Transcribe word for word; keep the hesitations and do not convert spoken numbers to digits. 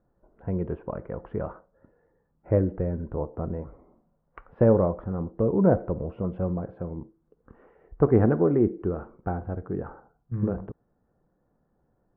hengitysvaikeuksia helteen tuota, niin, seurauksena, mutta tuo unettomuus on se, on, se on, tokihan ne voi liittyä päänsärky ja mm. unettomuus.